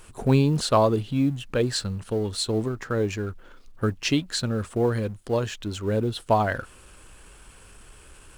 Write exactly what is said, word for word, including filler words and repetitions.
The queen saw the huge basin full of silver treasure. Her cheeks and her forehead flushed as red as fire.